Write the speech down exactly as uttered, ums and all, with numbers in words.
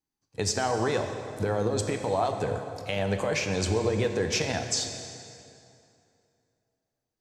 It's now real. There are those people out there, and the question is, will they get their chance?